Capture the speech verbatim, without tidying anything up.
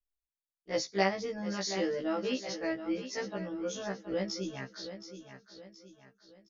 Les planes d'inundació de l'Obi es caracteritzen per nombrosos afluents i llacs.